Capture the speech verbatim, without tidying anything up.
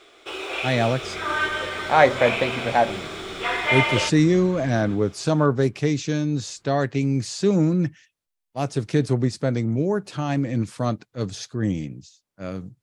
Hi, Alex. Hi, Fred. Thank you for having me. Great to see you. And with summer vacations starting soon, lots of kids will be spending more time in front of screens. Uh,